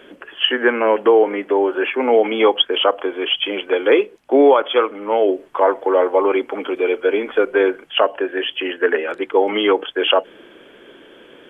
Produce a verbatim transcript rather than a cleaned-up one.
și din două mii douăzeci și unu o mie opt sute șaptezeci și cinci de lei, cu acel nou calcul al valorii punctului de referință de șaptezeci și cinci de lei, adică o mie opt sute șaptezeci.